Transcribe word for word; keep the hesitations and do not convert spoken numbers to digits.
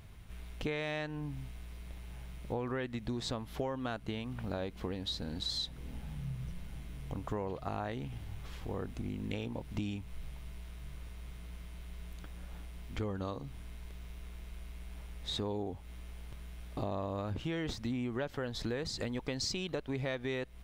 can already do some formatting, like for instance control I for the name of the journal. So uh, here's the reference list, and you can see that we have it